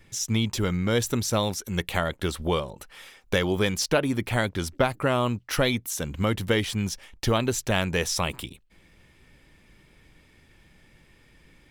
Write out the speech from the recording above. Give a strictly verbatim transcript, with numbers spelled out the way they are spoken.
need to immerse themselves in the character's world. They will then study the character's background, traits, and motivations to understand their psyche.